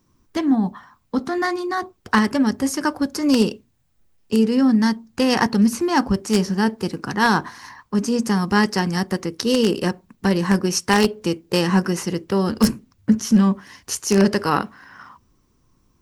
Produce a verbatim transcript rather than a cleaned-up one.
でも、大人になっ、あ、でも私がこっちにいるようになって、あと娘はこっちで育ってるから、おじいちゃんおばあちゃんに会った時、やっぱりハグしたいって言ってハグすると、おうちの父親とか、